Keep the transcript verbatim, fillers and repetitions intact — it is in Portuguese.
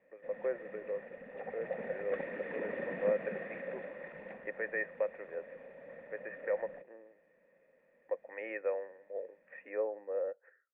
Uma coisa, dois nove e depois é isso quatro vezes. Depois tens que criar uma, uma comida, um, um filme,